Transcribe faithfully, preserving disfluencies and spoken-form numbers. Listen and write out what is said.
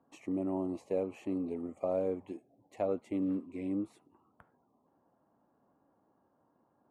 instrumental in establishing the revived Tailteann Games.